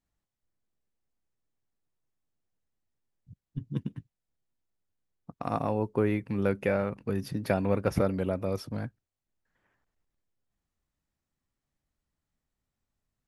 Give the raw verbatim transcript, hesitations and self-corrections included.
हाँ वो कोई मतलब क्या, कोई चीज जानवर का सर मिला था उसमें।